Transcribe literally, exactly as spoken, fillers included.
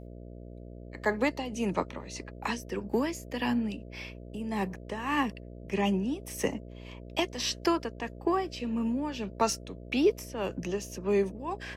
Как бы это один вопросик. А с другой стороны, иногда границы — это что-то такое, чем мы можем поступиться для своего